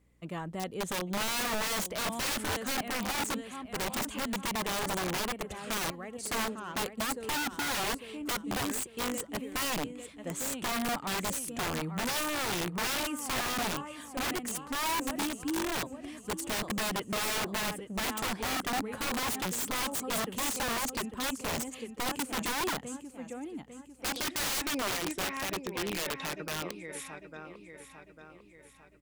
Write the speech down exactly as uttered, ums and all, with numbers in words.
My God, that is a long list, and far from comprehensive, but I just had to get it out of the way right at the top. So it now came here that this is a thing, the scammer artist story. Why? Why story? What explains the appeal? Let's talk about it now with Rachel Head, our co-host of Slots in the Cancer Resistant podcast. Thank you for joining us. Thank you for joining us. Thank you for having me. I'm so excited to be here to talk about. Here to talk about. Here to talk about. Here to talk about.